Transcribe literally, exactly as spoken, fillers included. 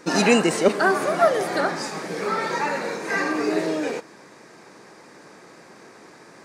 いるんですよ。あ、そうなんですか。